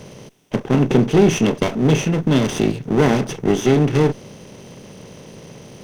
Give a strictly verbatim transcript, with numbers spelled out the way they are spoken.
Upon completion of that mission of mercy, Wright resumed her